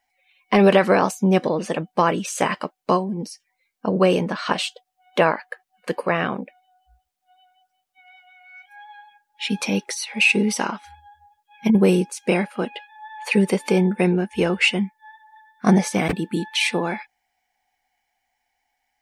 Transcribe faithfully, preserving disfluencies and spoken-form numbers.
and whatever else nibbles at a body sack of bones away in the hushed dark of the ground. She takes her shoes off and wades barefoot through the thin rim of the ocean on the sandy beach shore.